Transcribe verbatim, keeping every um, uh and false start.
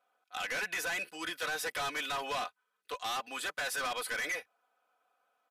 اگر ڈیزائن پوری طرح سے کامل نہ ہوا تو آپ مجھے پیسے واپس کریں گے؟